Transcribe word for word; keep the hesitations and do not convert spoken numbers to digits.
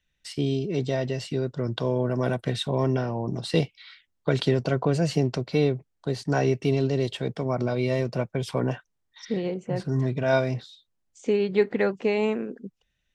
si ella haya sido de pronto una mala persona o no sé, cualquier otra cosa, siento que pues nadie tiene el derecho de tomar la vida de otra persona. Sí, Eso es exacto. muy grave. Sí, yo creo que